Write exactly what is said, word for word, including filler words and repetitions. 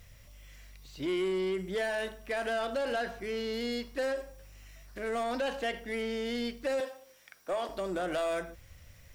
Si bien qu'à l'heure de la fuite, l'onde s'est cuite quand on dialogue.